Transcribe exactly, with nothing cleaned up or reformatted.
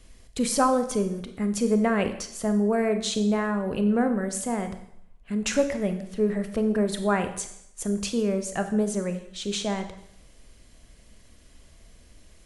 To solitude and to the night some word she now in murmurs said, and trickling through her fingers white some tears of misery she shed.